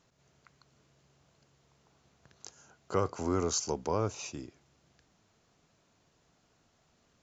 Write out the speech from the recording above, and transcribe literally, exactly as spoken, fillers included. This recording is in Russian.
как выросла баффи